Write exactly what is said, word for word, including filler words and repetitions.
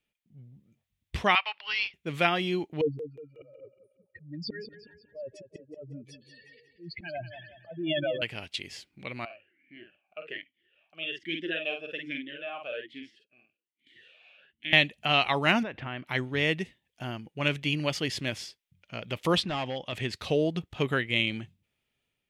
probably the value was commensurate, but it wasn't. It was kind of at the end, I was like, oh, jeez, what am I here? Okay. I mean, it's good that I know the things I know now, but I just. And uh, around that time, I read um, one of Dean Wesley Smith's, uh, the first novel of his cold poker game